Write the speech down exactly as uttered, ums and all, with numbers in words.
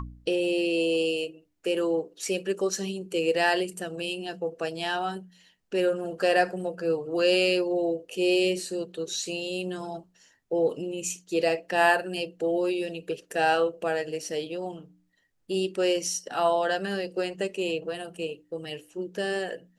eh, pero siempre cosas integrales también acompañaban, pero nunca era como que huevo, queso, tocino, o ni siquiera carne, pollo, ni pescado para el desayuno. Y pues ahora me doy cuenta que, bueno, que comer fruta